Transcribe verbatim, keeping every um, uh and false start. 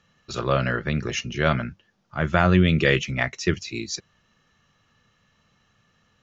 As a learner of English and German, I value engaging activities